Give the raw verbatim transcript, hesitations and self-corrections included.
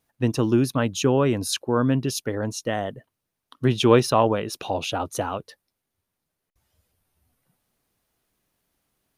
than to lose my joy and squirm in despair instead. Rejoice always, Paul shouts out.